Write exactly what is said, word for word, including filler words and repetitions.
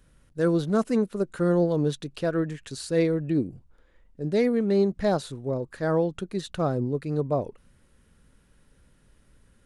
There was nothing for the colonel or Mister Kettridge to say or do, and they remained passive while Carroll took his time looking about.